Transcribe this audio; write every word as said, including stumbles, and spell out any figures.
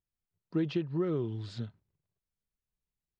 Rigid rules.